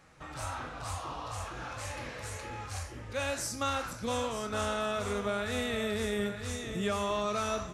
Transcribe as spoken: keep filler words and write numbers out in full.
قسمت کن اربعین یا رب